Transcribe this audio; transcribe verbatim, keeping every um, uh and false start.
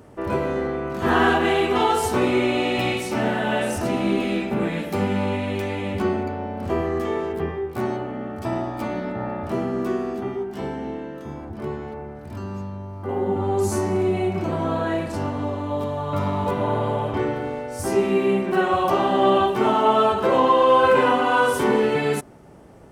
Having all sweetness deep within. Oh, sing, my dawn, sing thou.